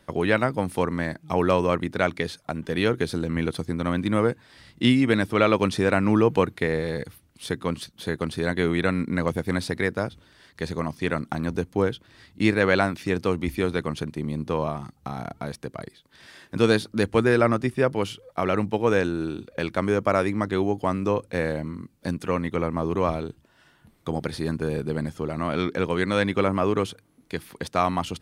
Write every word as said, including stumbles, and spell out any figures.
Guyana, conforme a un laudo arbitral que es anterior, que es el de mil ochocientos noventa y nueve, y Venezuela lo considera nulo porque se, con, se considera que hubieron negociaciones secretas que se conocieron años después y revelan ciertos vicios de consentimiento a, a, a este país. Entonces, después de la noticia, pues hablar un poco del el cambio de paradigma que hubo cuando eh, entró Nicolás Maduro al, como presidente de, de Venezuela, ¿no? El, el gobierno de Nicolás Maduro, que estaba más